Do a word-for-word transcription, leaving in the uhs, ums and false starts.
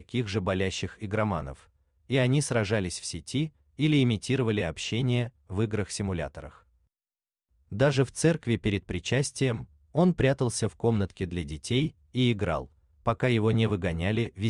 таких же болящих игроманов, и они сражались в сети или имитировали общение в играх-симуляторах. Даже в церкви перед причастием он прятался в комнатке для детей и играл, пока его не выгоняли